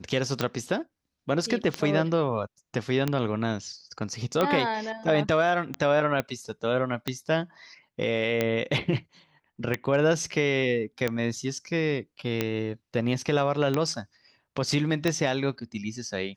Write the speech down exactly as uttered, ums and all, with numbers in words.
¿Quieres otra pista? Bueno, es que Sí, te por fui favor. dando, te fui dando algunas consejitos. Ok, No, está bien, no. te voy a dar, te voy a dar una pista, te voy a dar una pista. Eh, ¿recuerdas que, que me decías que, que tenías que lavar la loza? Posiblemente sea algo que utilices ahí.